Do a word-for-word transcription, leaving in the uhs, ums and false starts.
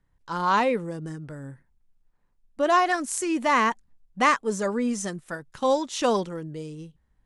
I remember. But I don't see that. That was a reason for cold shouldering me.